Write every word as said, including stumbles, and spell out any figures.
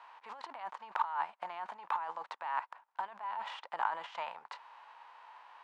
He looked at Anthony Pye, and Anthony Pye looked back, unabashed and unashamed.